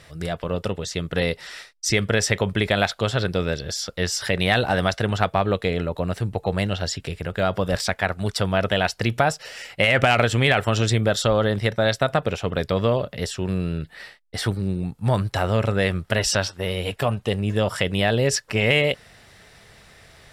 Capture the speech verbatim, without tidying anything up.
un día por otro pues siempre, siempre se complican las cosas, entonces es, es genial. Además tenemos a Pablo que lo conoce un poco menos, así que creo que va a poder sacar mucho más de las tripas. Eh, para resumir, Alfonso es inversor en cierta startup, pero sobre todo es un, es un montador de empresas de contenido geniales que